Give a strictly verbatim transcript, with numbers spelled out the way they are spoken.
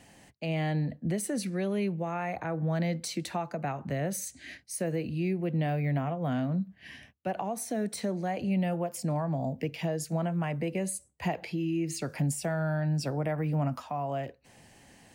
And this is really why I wanted to talk about this, so that you would know you're not alone, but also to let you know what's normal, because one of my biggest pet peeves or concerns or whatever you want to call it